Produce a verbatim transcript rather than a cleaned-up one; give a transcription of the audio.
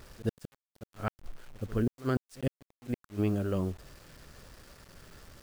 The, uh, the policeman is moving along.